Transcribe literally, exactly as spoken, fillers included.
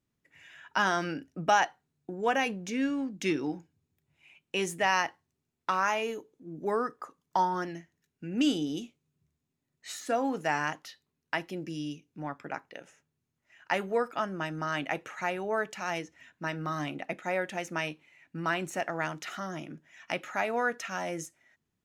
Um, but what I do do is that I work on me so that I can be more productive. I work on my mind. I prioritize my mind. I prioritize my mindset around time. I prioritize